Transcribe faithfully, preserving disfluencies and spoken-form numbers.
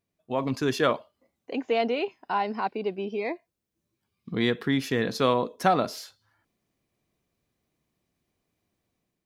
Welcome to the show. Thanks, Andy. I'm happy to be here. We appreciate it. So tell us,